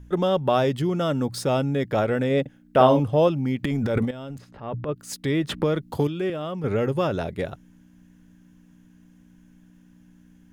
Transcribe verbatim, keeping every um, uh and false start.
માં બાયજુના નુકસાનને કારણે ટાઉનહોલ મીટિંગ દરમિયાન સ્થાપક સ્ટેજ પર ખુલ્લેઆમ રડવા લાગ્યા.